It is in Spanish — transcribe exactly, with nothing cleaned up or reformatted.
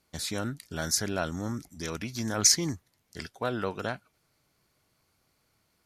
A continuación lanza el álbum "The Original Sin", el cual logra